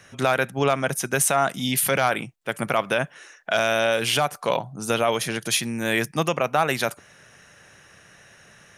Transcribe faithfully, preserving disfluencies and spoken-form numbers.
dla Red Bulla, Mercedesa i Ferrari tak naprawdę. E, rzadko zdarzało się, że ktoś inny jest, no dobra, dalej rzadko